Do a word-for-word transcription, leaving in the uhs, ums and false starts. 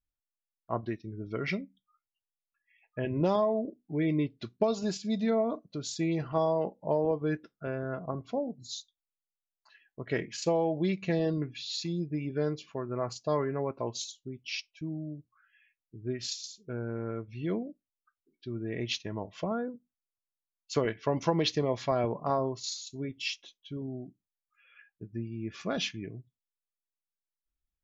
updating the version. And now we need to pause this video to see how all of it uh, unfolds. Okay, so we can see the events for the last hour. You know what? I'll switch to this uh, view, to the H T M L file. Sorry, from, from H T M L file, I'll switch to the Flash view.